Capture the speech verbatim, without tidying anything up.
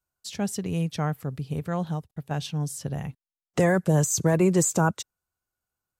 Trusted E H R for behavioral health professionals today. Therapists ready to stop